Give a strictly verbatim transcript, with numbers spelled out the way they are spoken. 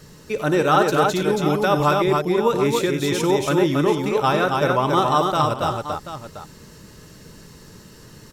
અને રાજ રચીલું મોટા ભાગે પૂર્વ એશિયન દેશો અને યુરોપથી આયાત કરવામાં આવતા હતા.